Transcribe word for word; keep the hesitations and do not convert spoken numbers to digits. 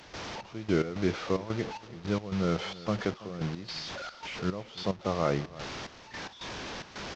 rue de l'Abbé Forgues, zéro neuf cent quatre-vingt-dix, Lorp-Sentaraille.